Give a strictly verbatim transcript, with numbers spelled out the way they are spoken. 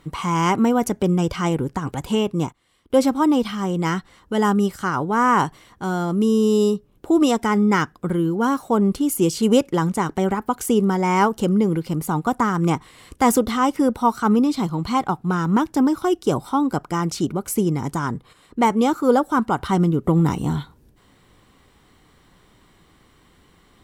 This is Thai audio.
แพ้ไม่ว่าจะเป็นในไทยหรือต่างประเทศเนี่ยโดยเฉพาะในไทยนะเวลามีข่าวว่าเอ่อมีผู้มีอาการหนักหรือว่าคนที่เสียชีวิตหลังจากไปรับวัคซีนมาแล้วเข็มหนึ่งหรือเข็มสองก็ตามเนี่ยแต่สุดท้ายคือพอคำวินิจฉัยของแพทย์ออกมามักจะไม่ค่อยเกี่ยวข้องกับการฉีดวัคซีนนะอาจารย์แบบนี้คือแล้วความปลอดภัยมันอยู่ตรงไหนอะ